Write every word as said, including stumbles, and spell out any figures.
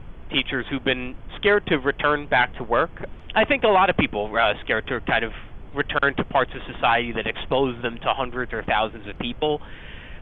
teachers who've been scared to return back to work. I think a lot of people are uh, scared to kind of return to parts of society that expose them to hundreds or thousands of people.